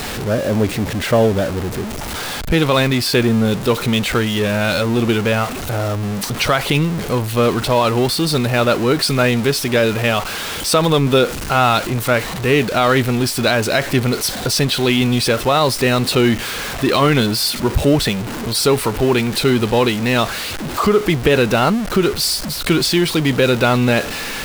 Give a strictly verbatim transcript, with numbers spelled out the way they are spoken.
right? And we can control that a little bit. Peter V'landys said in the documentary uh, a little bit about um, tracking of uh, retired horses and how that works, and they investigated how some of them that are in fact dead are even listed as active, and it's essentially in New South Wales down to the owners reporting or self-reporting to the body. Now, could it be better done? Could it could it seriously be better done that